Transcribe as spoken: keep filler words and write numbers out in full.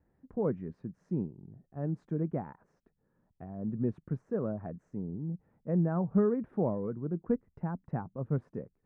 Porges had seen, and stood aghast, and Miss Priscilla had seen, and now hurried forward with a quick tap-tap of her stick.